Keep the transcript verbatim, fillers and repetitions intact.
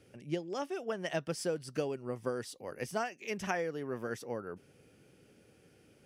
You love it when the episodes go in reverse order. It's not entirely reverse order.